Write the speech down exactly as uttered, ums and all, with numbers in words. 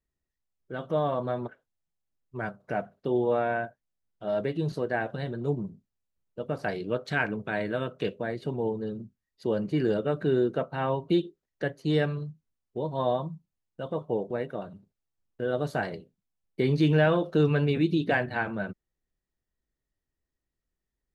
แล้วก็มาหมักหมักกับตัวเอ่อเบกกิ้งโซดาเพื่อให้มันนุ่มแล้วก็ใส่รสชาติลงไปแล้วก็เก็บไว้ชั่วโมงหนึ่งส่วนที่เหลือก็คือกะเพราพริกกระเทียมหัวหอมแล้วก็โขลกไว้ก่อนแล้วเราก็ใส่แต่จริงๆแล้วคือมันมีวิธีการทำอ่ะ